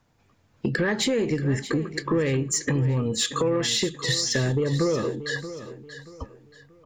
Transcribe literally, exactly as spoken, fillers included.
He graduated with good grades and won a scholarship to study abroad.